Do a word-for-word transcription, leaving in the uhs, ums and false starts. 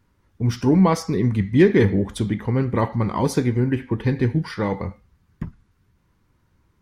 Um Strommasten im Gebirge hochzubekommen, braucht man außergewöhnlich potente Hubschrauber.